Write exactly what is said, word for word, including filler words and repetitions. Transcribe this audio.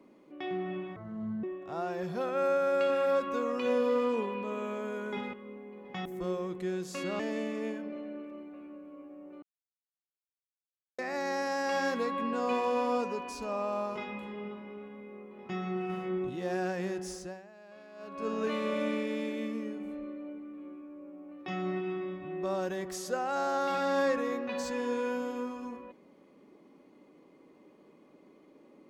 I heard the rumor, focus on, can't ignore the talk. Yeah, it's sad to leave, but exciting too.